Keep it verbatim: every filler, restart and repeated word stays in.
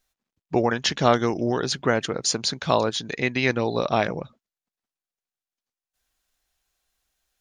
Born in Chicago, Orr is a graduate of Simpson College in Indianola, Iowa.